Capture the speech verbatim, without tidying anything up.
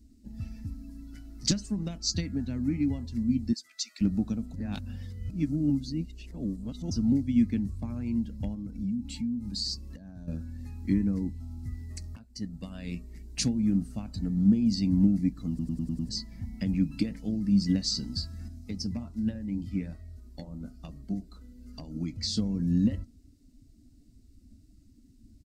Just from that statement, I really want to read this particular book. And of course, yeah, it's a movie you can find on YouTube, uh, you know, acted by Chow Yun-fat, an amazing movie, and you get all these lessons. It's about learning here on a book a week. So let